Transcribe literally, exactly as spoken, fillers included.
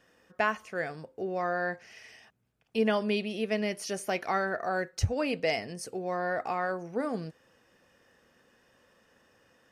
bathroom, or, you know, maybe even it's just like our, our toy bins or our room.